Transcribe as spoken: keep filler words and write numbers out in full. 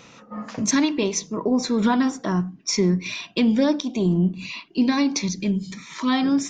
Johnny Pace were also runners-up to Inverkeithing United in the final season.